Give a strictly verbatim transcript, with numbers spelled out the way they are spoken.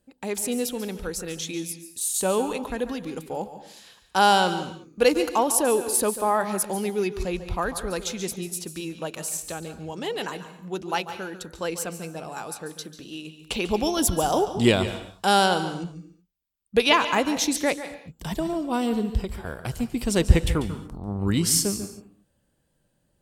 I have seen this woman in person, and she is so incredibly beautiful. Um, but I think also so far has only really played parts where like she just needs to be like a stunning woman, and I would like her to play something that allows her to be capable as well. Yeah. Um, but yeah, I think she's great. I don't know why I didn't pick her. I think because I picked her recent.